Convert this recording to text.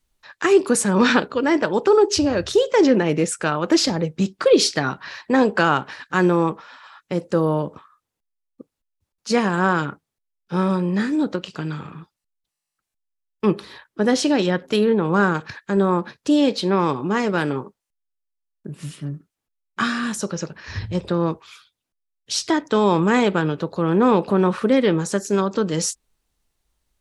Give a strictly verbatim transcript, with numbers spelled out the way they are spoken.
愛子さんは、この間音の違いを聞いたじゃないですか。私、あれびっくりした。なんか、あの、えっと、じゃあ、うん、何の時かな。うん。私がやっているのは、あの、ティーエイチ の前歯の、ああ、そうかそうか。えっと、舌と前歯のところのこの触れる摩擦の音です。